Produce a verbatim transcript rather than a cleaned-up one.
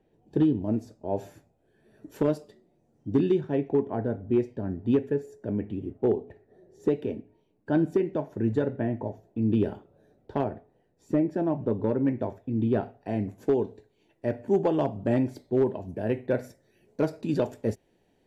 three months off. First, Delhi High Court order based on D F S committee report. Second, consent of Reserve Bank of India. Third, sanction of the Government of India. And fourth, approval of Bank's Board of Directors, Trustees of S